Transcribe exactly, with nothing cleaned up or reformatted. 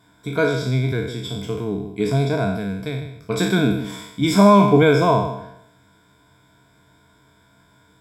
어디까지 진행이 될지 참 저도 예상이 잘 안 되는데 어쨌든 이 상황을 보면서